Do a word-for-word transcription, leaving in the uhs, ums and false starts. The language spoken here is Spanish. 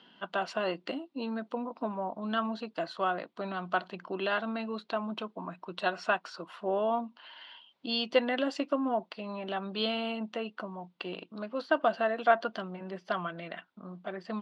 Una taza de té y me pongo como una música suave. Bueno, en particular me gusta mucho como escuchar saxofón y tenerlo así como que en el ambiente y como que me gusta pasar el rato también de esta manera. Me parece